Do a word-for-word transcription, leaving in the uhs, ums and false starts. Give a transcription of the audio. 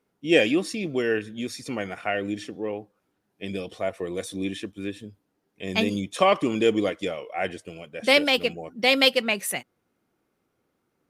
Yeah, you'll see where you'll see somebody in a higher leadership role, and they'll apply for a lesser leadership position, and, and then you talk to them, they'll be like, "Yo, I just don't want that." They make no it. More. They make it make sense.